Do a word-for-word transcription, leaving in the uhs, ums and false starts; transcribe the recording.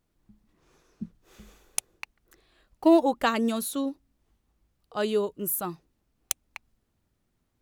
Kɔ́ ɔ́ ká nyɔ́súu ɔyɔ́ nsɔ́.